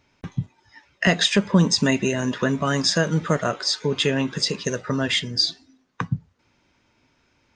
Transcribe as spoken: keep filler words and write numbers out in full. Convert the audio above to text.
Extra points may be earned when buying certain products or during particular promotions.